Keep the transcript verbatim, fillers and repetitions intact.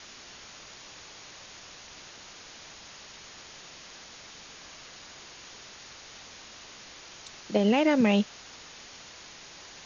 Đến lết hả mày?